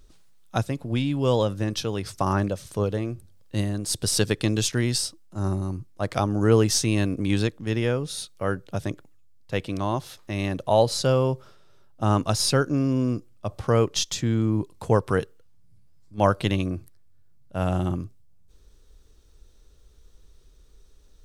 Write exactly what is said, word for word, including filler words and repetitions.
I think we will eventually find a footing in specific industries. Um, like I'm really seeing music videos are, I think, taking off, and also um, a certain approach to corporate marketing. Um,